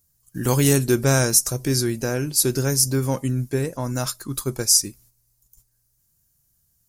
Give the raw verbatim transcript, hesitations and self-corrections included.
L'oriel de base trapézoïdale se dresse devant une baie en arc outrepassé.